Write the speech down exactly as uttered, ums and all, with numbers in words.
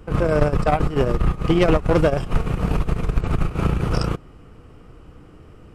charge ಇದೆ, tea ಎಲ್ಲ ಕುಡ್ದೆ